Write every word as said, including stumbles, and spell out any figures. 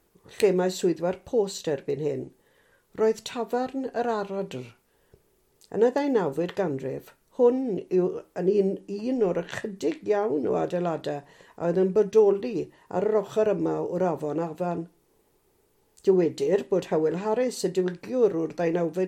lle mae swyddfa'r post erbyn hyn, roedd tafarn yr Aradr. Yn y ddeunawfed ganrif, hwn yw yn un, un o'r ychydig iawn o adeiladau a oedd yn bodoli ar yr ochr yma o'r afon Afan. Dywedir bod Hywel Harris y diwygiwr o'r ddeunawfed